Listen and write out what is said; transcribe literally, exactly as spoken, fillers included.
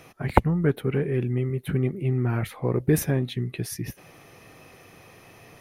اکنون به طور علمی میتونیم این مرزها رو بسنجیم که سیستم